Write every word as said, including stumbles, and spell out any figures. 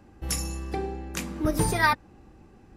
मुझे चला